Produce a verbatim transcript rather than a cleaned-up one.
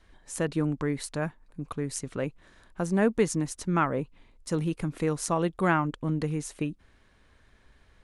said young Brewster conclusively, has no business to marry till he can feel solid ground under his feet.